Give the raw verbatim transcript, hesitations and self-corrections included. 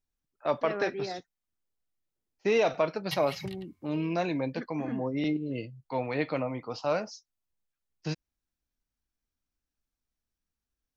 De Aparte, pues, variar. sí, aparte, pues, es un, un alimento como muy, como muy económico, ¿sabes?